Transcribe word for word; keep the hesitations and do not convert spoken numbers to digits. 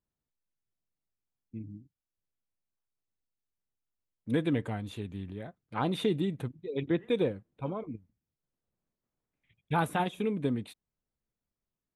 Hı hı. Ne demek aynı şey değil ya? Aynı şey değil tabii ki, elbette de. Tamam mı? Ya sen şunu mu demek istiyorsun?